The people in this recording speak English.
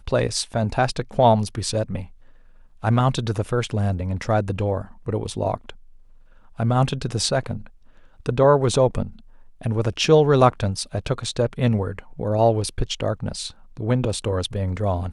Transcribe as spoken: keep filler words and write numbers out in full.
place, fantastic qualms beset me. I mounted to the first landing and tried the door, but it was locked. I mounted to the second. The door was open, and with a chill reluctance I took a step inward, where all was pitch darkness, the window stores being drawn.